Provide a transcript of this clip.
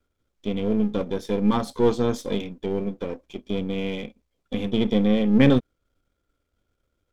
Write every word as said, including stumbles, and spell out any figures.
tiene voluntad de hacer más cosas, hay gente voluntad que tiene, hay gente que tiene menos.